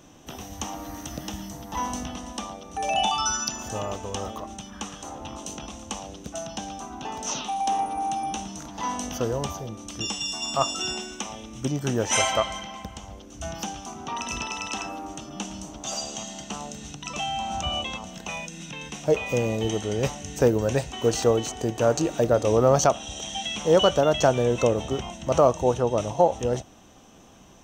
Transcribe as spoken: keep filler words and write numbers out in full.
さあどうなるか。さあよんセンチ、あ、無事クリアしました。はい、えー、ということでね、最後までね、ご視聴していただきありがとうございました。えー、よかったらチャンネル登録、または高評価の方よろしく。